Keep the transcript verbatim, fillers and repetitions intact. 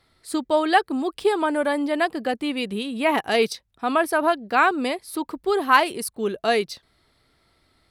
सुपौलक मुख्य मनोरञ्जनक गतिविधि यैह अछि, हमरसभक गाममे सुखपुर हाइ इस्कूल अछि।